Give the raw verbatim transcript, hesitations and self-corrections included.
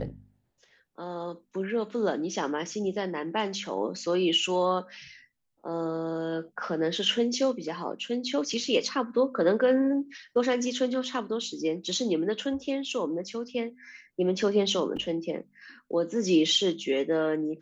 呃，不热不冷，你想嘛，悉尼在南半球，所以说，呃，可能是春秋比较好。春秋其实也差不多，可能跟洛杉矶春秋差不多时间，只是你们的春天是我们的秋天，你们秋天是我们春天。我自己是觉得你